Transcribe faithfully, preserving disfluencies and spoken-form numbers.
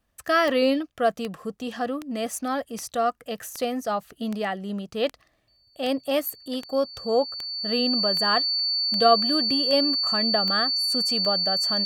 यसका ऋण प्रतिभूतिहरू national stock exchange of India limited, एनएसईको थोक ऋण बजार, डब्ल्युडिएम खण्डमा सूचीबद्ध छन्।